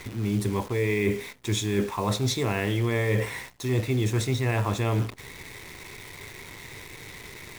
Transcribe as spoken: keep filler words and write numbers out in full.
你怎么会就是跑到新西兰？因为之前听你说新西兰好像